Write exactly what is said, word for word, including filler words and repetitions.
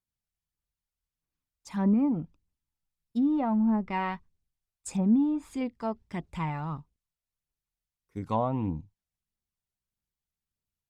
저는 이 영화가 재미있을 것 같아요. 그건